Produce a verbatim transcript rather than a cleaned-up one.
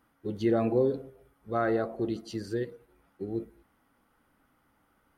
ugira ngo bayakurikize ubute